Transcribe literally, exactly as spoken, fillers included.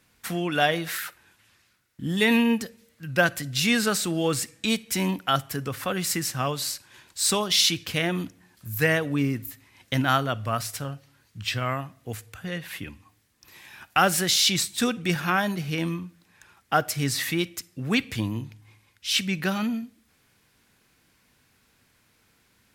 full life, learned that Jesus was eating at the Pharisee's house, so she came there with an alabaster jar of perfume. As she stood behind him at his feet, weeping, she began